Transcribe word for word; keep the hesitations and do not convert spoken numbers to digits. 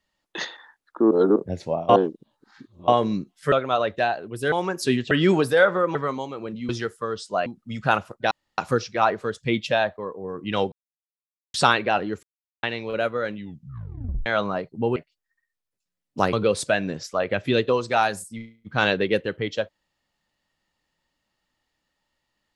Cool. That's wild. Um, for talking about like that, was there a moment? So you, for you, was there ever, ever a moment when you was your first, like you kind of forgot first got your first paycheck or, or, you know, signed, got your signing, whatever. And you and like, what would like, I'm gonna go spend this. Like, I feel like those guys, you kind of, they get their paycheck